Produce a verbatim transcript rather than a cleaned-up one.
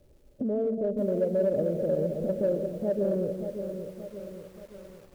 more than social media, more than anything. I think having